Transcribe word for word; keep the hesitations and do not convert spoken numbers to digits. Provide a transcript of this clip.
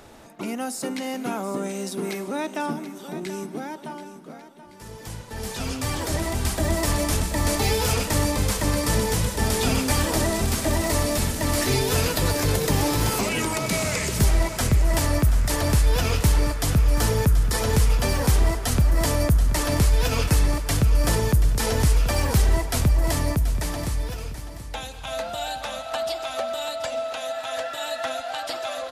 Innocent in our ways, we were dumb, we were dumb.